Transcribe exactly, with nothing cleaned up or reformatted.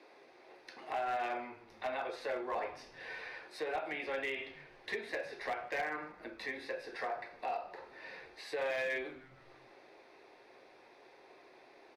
um, and that was so right. So that means I need two sets of track down and two sets of track up. So